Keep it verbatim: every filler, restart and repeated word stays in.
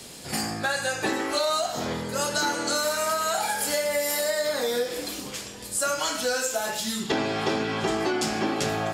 Someone just like you.